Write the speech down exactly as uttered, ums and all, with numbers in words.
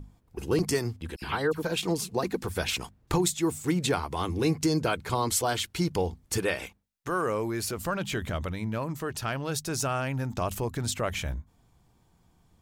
With LinkedIn, you can hire professionals like a professional. Post your free job on linkedin dot com slash people today. Burrow is a furniture company known for timeless design and thoughtful construction.